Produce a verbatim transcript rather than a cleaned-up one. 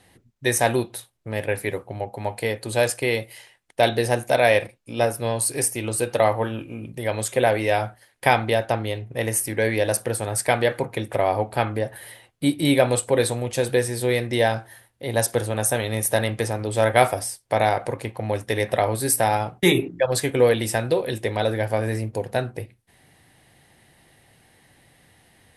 De salud, me refiero, como, como que tú sabes que tal vez al traer los nuevos estilos de trabajo, l- digamos que la vida cambia también, el estilo de vida de las personas cambia porque el trabajo cambia y, y digamos por eso muchas veces hoy en día eh, las personas también están empezando a usar gafas para, porque como el teletrabajo se está, Sí, digamos que globalizando, el tema de las gafas es importante.